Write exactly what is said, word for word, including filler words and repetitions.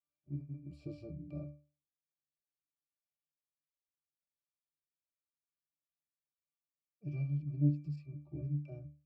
sesenta. Era dos mil novecientos cincuenta.